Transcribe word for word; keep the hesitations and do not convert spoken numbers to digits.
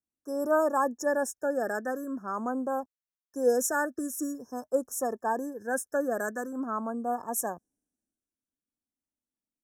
केरळ राज्य रस्तो येरादारी महामंडळ K S R T C हें एक सरकारी रस्तो येरादारी महामंडळ आसा.